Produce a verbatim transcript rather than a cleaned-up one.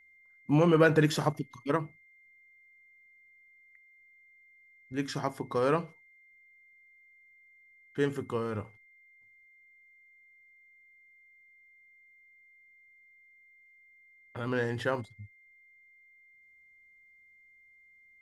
المهم بقى، انت ليك صحاب في القاهره؟ ليك صحاب في القاهره؟ فين في القاهره؟ انا من عين شمس.